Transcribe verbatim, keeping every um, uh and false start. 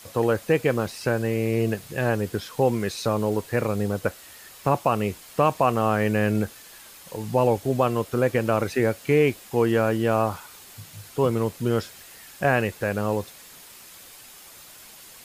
olleet tekemässä, niin äänityshommissa on ollut herra nimeltä Tapani Tapanainen, valokuvannut legendaarisia keikkoja ja toiminut myös äänittäjänä, ollut